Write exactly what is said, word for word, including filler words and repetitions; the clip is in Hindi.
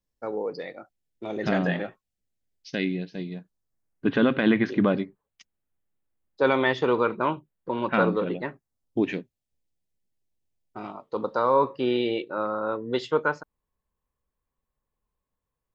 तब वो हो जाएगा, नॉलेज आ हाँ, जाएगा। सही है सही है। तो चलो पहले किसकी बारी? चलो मैं शुरू करता हूँ, तुम उत्तर हाँ दो, ठीक चलो, है। पूछो। हाँ तो बताओ कि अ, विश्व का